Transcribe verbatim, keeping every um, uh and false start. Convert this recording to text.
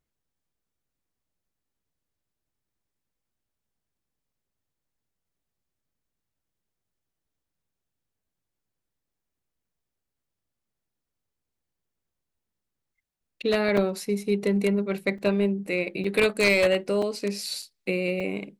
Claro, sí, sí, te entiendo perfectamente. Yo creo que de todos es, eh,